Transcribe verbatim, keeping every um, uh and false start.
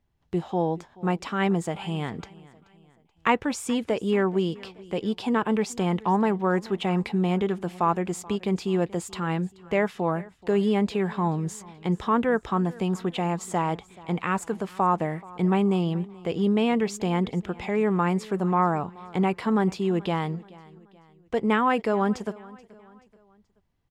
Behold, my time is at hand. I perceive that ye are weak, that ye cannot understand all my words which I am commanded of the Father to speak unto you at this time. Therefore, go ye unto your homes, and ponder upon the things which I have said, and ask of the Father, in my name, that ye may understand and prepare your minds for the morrow, and I come unto you again. But now I go unto the